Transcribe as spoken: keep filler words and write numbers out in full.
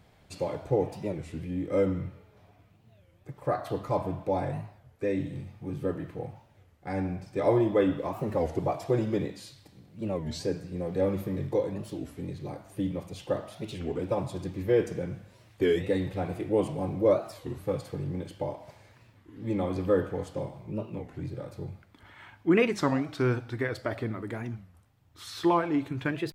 started poor, to be honest with you. Um, the cracks were covered by they was very poor. And the only way, I think after about twenty minutes, you know, we said, you know, the only thing they've got in them sort of thing is like feeding off the scraps, which is what they've done. So to be fair to them, the game plan, if it was one, worked for the first twenty minutes, but, you know, it was a very poor start. Not not pleased with that at all. We needed something to, to get us back into the game. Slightly contentious.